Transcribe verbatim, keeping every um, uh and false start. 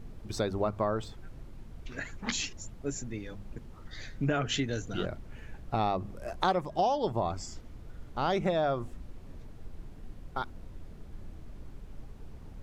Besides wet bars? Jeez, listen to you. No, she does not. Yeah. Um, out of all of us, I have... I,